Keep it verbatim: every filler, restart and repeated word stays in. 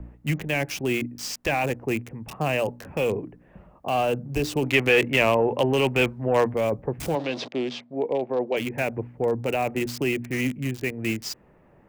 you can actually statically compile code. Uh, this will give it, you know, a little bit more of a performance boost w- over what you had before. But obviously, if you're using these